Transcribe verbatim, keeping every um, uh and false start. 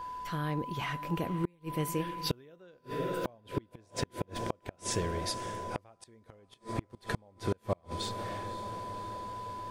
Time, yeah, it can get really busy. So the other farms we visited for this podcast series have had to encourage people to come onto their farms.